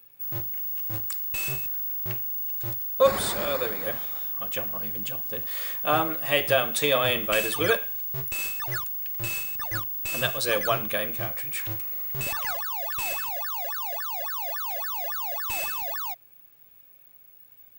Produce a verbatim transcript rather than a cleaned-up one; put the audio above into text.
Oops, oh, there we go. I jumped, I even jumped in. Um, had um, T I Invaders with it. And that was our one game cartridge.